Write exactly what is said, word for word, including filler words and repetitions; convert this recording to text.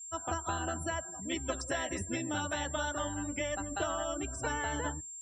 Auf der anderen Seite, mit doch Zeit ist nimmer weit, warum geht denn da nix weiter?